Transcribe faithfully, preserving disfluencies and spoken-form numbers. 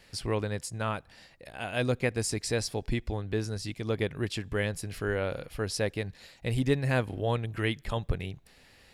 this world. And it's not, I look at the successful people in business. You could look at Richard Branson for a, for a second, and he didn't have one great company.